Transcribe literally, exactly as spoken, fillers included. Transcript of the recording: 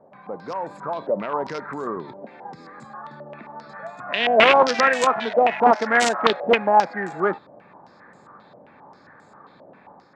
The Golf Talk America crew. And hello, everybody. Welcome to Golf Talk America. Tim Matthews with